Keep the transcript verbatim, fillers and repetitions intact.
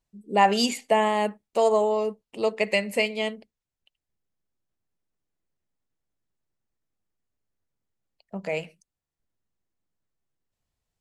la vista, todo lo que te enseñan. Ok.